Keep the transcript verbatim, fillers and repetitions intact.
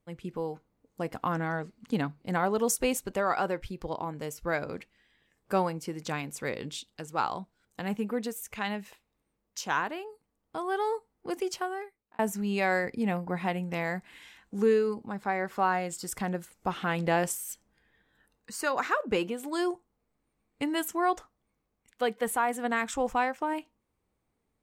people like on our, you know, in our little space, but there are other people on this road going to the Giant's Ridge as well. And I think we're just kind of chatting a little with each other as we are, you know, we're heading there. Lou, my firefly, is just kind of behind us. So how big is Lou in this world? Like the size of an actual firefly?